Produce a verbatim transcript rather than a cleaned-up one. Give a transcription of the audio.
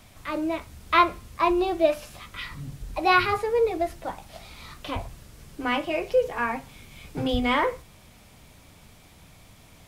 An, an, Anubis, the House of Anubis play. Okay, my characters are Nina,